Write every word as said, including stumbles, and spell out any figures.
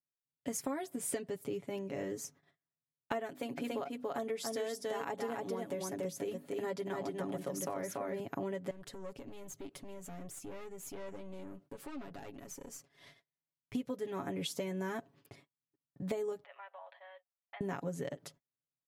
as far as the sympathy thing goes, I don't think people, think people understood, understood that I didn't, that I didn't want, their, want sympathy, their sympathy, and I did not, I did want, not them want them to feel sorry for me. I wanted them to look at me and speak to me as I am Sierra, the Sierra they knew before my diagnosis. People did not understand that. They looked at my bald head, and that was it.